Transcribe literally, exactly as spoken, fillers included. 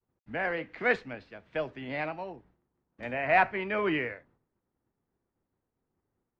Merry Christmas, you filthy animal, and a Happy New Year.